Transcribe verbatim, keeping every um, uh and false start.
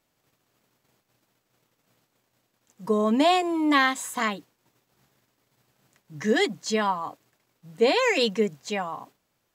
ごめんなさい。Good job. Very good job.